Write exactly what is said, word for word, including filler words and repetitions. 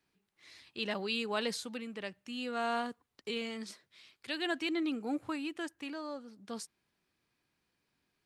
Y la Wii igual es súper interactiva. es- Creo que no tiene ningún jueguito estilo dos.